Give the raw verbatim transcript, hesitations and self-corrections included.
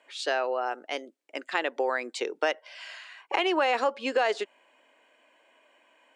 So, um, and, and kind of boring too. But anyway, I hope you guys are